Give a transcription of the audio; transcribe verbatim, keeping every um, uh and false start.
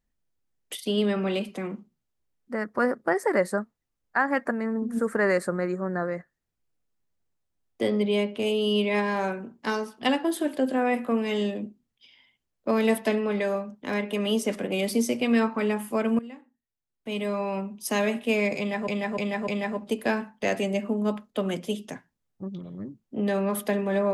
Sí, me molestan. De- puede, puede ser eso. Ángel también Ujú. sufre de eso, me dijo una vez. Tendría que ir a, a, a la consulta otra vez con el, con el oftalmólogo a ver qué me dice, porque yo sí sé que me bajó la fórmula, pero sabes que en las, en las, en las, en las ópticas te atiendes un optometrista, Ujú. no un oftalmólogo